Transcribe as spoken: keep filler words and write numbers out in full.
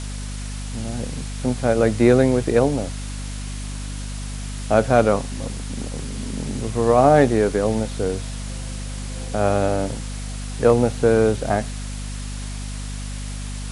Right? Sometimes like dealing with illness. I've had a, a variety of illnesses, uh, illnesses, accidents,